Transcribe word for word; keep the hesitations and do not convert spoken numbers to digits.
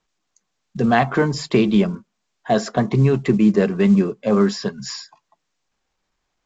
The Macron Stadium has continued to be their venue ever since.